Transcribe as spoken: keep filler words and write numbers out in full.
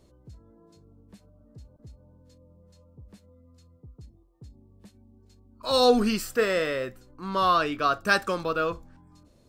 Oh, he's dead. My god, that combo though.